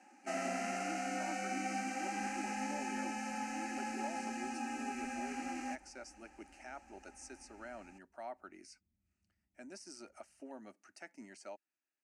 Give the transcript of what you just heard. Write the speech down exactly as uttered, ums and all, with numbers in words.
Excess liquid capital that sits around in your properties. And this is a form of protecting yourself